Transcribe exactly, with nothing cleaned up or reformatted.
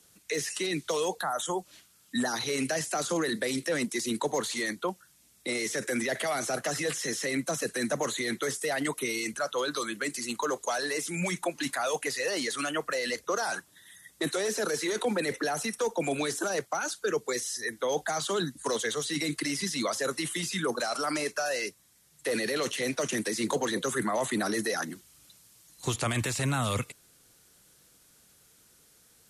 es que en todo caso la agenda está sobre el veinte, veinticinco por ciento. Eh, se tendría que avanzar casi el sesenta, setenta por ciento este año que entra, todo el dos mil veinticinco, lo cual es muy complicado que se dé y es un año preelectoral. Entonces se recibe con beneplácito como muestra de paz, pero pues en todo caso el proceso sigue en crisis y va a ser difícil lograr la meta de tener el ochenta, ochenta y cinco por ciento firmado a finales de año. Justamente, senador,